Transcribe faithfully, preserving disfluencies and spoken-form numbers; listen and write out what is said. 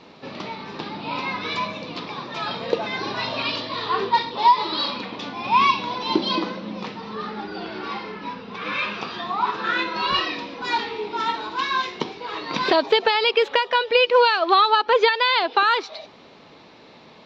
सबसे पहले किसका कंप्लीट हुआ? वहाँ वापस जाना है, फास्ट।